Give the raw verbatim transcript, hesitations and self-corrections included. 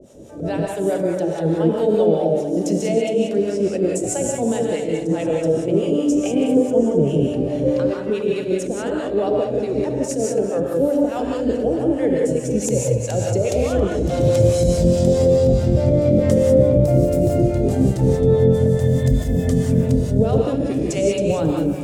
That's the Reverend Doctor Michael Knowles, and today he brings you an insightful message entitled Names and Forming. I'm Katie Gibbons-Kahn. Welcome to episode number four thousand one hundred sixty-six of Day One. Welcome to Day One.